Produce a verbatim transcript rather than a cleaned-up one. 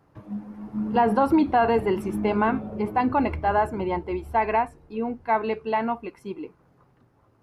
Las dos mitades del sistema están conectadas mediante bisagras y un cable plano flexible.